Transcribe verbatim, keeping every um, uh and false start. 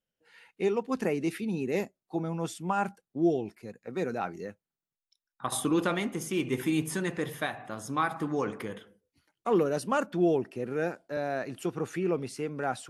e lo potrei definire come uno smart walker. È vero, Davide? Assolutamente sì, definizione perfetta, smart walker. Allora, smart walker, eh, il suo profilo mi sembra su